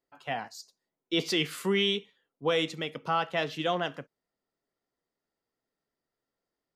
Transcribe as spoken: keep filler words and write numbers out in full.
podcast. It's a free way to make a podcast. You don't have to